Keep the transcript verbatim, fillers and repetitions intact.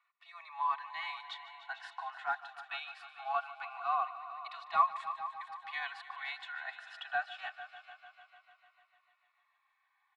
Puny modern age and this contracted space of modern Bengal, it was doubtful if the peerless creator existed as yet.